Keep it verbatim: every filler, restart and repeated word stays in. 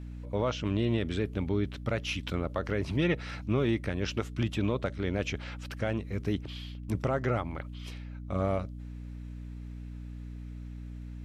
ваше мнение обязательно будет прочитано, по крайней мере, ну и, конечно, вплетено так или иначе в ткань этой программы.